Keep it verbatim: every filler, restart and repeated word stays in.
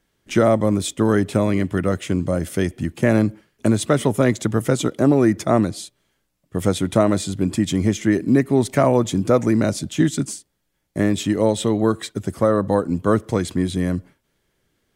job on the storytelling and production by Faith Buchanan. And a special thanks to Professor Emily Thomas. Professor Thomas has been teaching history at Nichols College in Dudley, Massachusetts, and she also works at the Clara Barton Birthplace Museum.